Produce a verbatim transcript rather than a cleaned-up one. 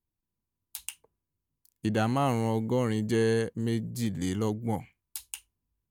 Ìdá márùn-ún ọgọ́rin jẹ́ méjìlélọ́gbọ̀n.